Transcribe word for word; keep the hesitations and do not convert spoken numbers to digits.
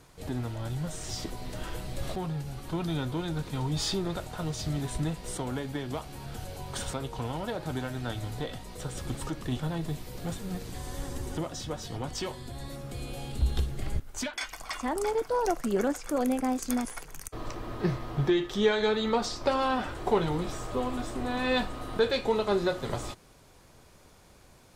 ってるのもありますし、これのどれがどれだけ美味しいのか楽しみですね。それでは臭さにこのままでは食べられないので早速作っていかないといけませんね。ではしばしお待ちを。違う、チャンネル登録よろしくお願いします。出来上がりました。これ美味しそうですね。だいたいこんな感じになってます。